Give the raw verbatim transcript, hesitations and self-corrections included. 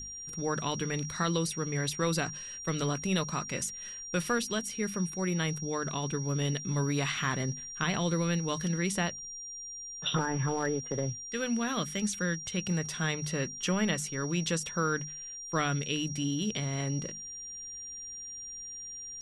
Ward Alderman Carlos Ramirez Rosa from the Latino Caucus. But first, let's hear from forty-ninth Ward Alderwoman Maria Hadden. Hi, Alderwoman. Welcome to Reset. Hi, how are you today? Doing well. Thanks for taking the time to join us here. We just heard from A D and